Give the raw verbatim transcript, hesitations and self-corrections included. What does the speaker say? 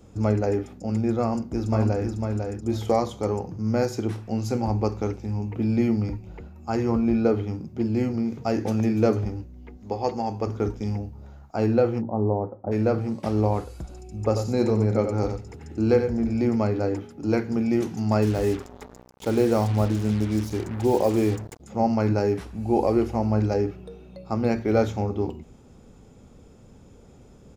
My life, only Ram is my life is my life. विश्वास करो मैं सिर्फ उनसे मोहब्बत करती हूँ। Believe me I only love him, believe me I only love him. बहुत मोहब्बत करती हूँ। I love him a lot, I love him a lot. बसने दो मेरा घर, let me live my life, let me live my life. चले जाओ हमारी ज़िंदगी से, go away from my life, go away from my life. हमें अकेला छोड़ दो।